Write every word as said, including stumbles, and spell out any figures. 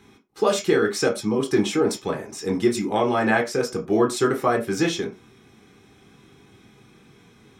PlushCare accepts most insurance plans and gives you online access to board-certified physician.